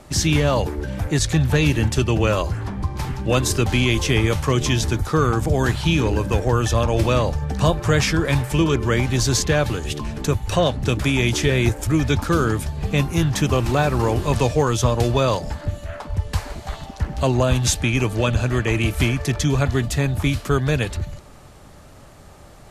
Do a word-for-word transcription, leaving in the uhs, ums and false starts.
B C L is conveyed into the well. Once the B H A approaches the curve or heel of the horizontal well, pump pressure and fluid rate is established to pump the B H A through the curve and into the lateral of the horizontal well. A line speed of one hundred eighty feet to two hundred ten feet per minute